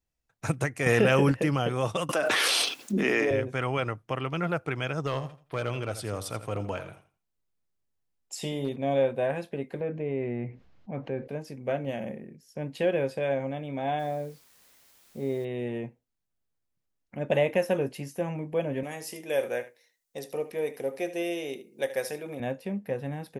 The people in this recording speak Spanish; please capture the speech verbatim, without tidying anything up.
hasta que dé la última gota. Eh, Yes. pero bueno, por lo menos las primeras dos fueron graciosas, fueron buenas. Sí, no, la verdad, las películas de Hotel Transilvania eh, son chéveres, o sea, son animadas. eh, Me parece que hasta los chistes son muy buenos. Yo no sé si la verdad es propio de, creo que es de la casa Illumination que hacen esas